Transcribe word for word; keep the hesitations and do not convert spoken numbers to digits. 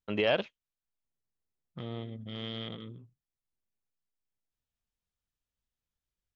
¿Ondear? Mm,